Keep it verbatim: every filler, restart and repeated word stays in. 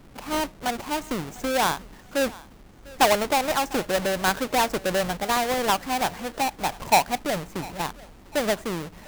แค่มันแค่สีเสื้อคือแต่วันนี้แกไม่เอาสูตรตัวเดิมมาคือแกเอาสูตรตัวเดิมมันก็ได้เว้ยเราแค่แบบให้แกแบบขอแค่เปลี่ยนสีอะเปลี่ยนจากสี